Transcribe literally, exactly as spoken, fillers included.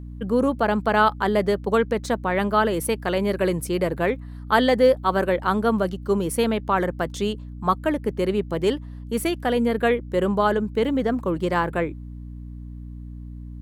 குரு பரம்பரா அல்லது புகழ்பெற்ற பழங்கால இசைக்கலைஞர்களின் சீடர்கள் அல்லது அவர்கள் அங்கம் வகிக்கும் இசையமைப்பாளர் பற்றி மக்களுக்குத் தெரிவிப்பதில் இசைக்கலைஞர்கள் பெரும்பாலும் பெருமிதம் கொள்கிறார்கள்.